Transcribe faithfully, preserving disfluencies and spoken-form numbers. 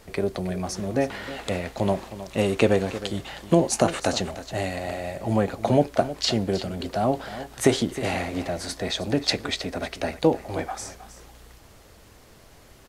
いけると思いますので、えー、この、えー、池部楽器のスタッフたちの、えー、思いがこもったチーンビルドのギターをぜひ、えー、ギターズステーションでチェックしていただきたいと思います。